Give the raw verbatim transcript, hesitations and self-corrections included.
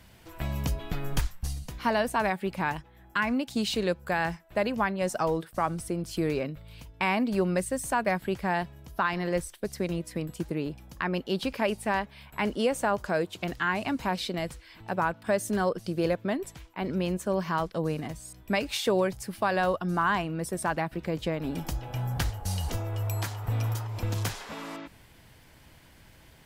Hello, South Africa. I'm Nikisha Lupka, thirty-one years old from Centurion, and your Missus South Africa finalist for twenty twenty-three. I'm an educator and E S L coach, and I am passionate about personal development and mental health awareness. Make sure to follow my Missus South Africa journey.